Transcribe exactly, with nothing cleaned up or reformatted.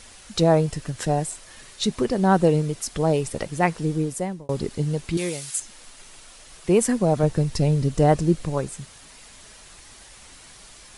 Daring to confess, she put another in its place that exactly resembled it in appearance. This, however, contained a deadly poison.